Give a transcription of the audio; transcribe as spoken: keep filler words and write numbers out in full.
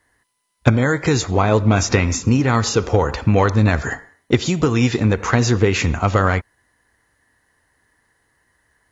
America's wild Mustangs need our support more than ever. If you believe in the preservation of our